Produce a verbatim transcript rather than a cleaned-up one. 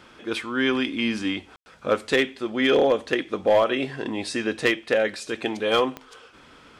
It's really easy. I've taped the wheel, I've taped the body, and you see the tape tag sticking down.